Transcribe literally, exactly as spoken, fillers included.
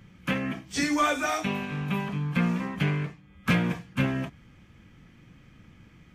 She was a